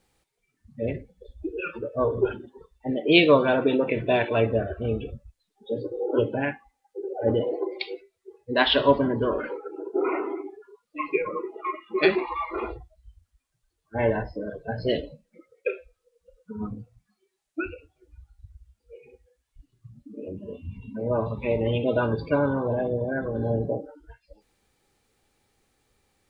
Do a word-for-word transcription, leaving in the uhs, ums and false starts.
Okay? The O. And the eagle gotta be looking back like that angel. Just put it back like this. And that should open the door. Okay? Alright, that's uh, that's it. Um, well, okay, then you go down this tunnel, whatever, whatever, and then you go.